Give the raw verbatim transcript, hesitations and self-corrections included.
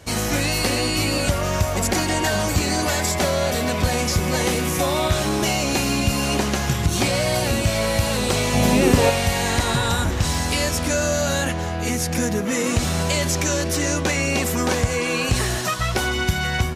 It's good to know you have stood in the place of blame for me. Yeah, yeah, yeah. It's good, it's good to be, it's good to be free.